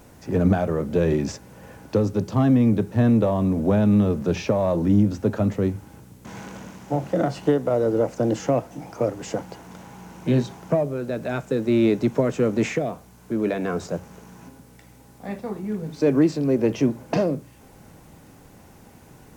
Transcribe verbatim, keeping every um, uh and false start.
in a matter of days. Does the timing depend on when the Shah leaves the country? It is probable that after the departure of the Shah, we will announce that. Ayatollah, you have said recently that you